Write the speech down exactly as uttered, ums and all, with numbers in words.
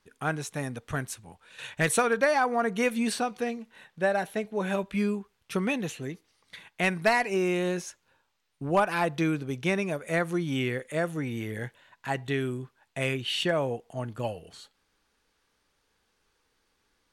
understand the principle. And so today I want to give you something that I think will help you tremendously. And that is what I do the beginning of every year. Every year I do a show on goals.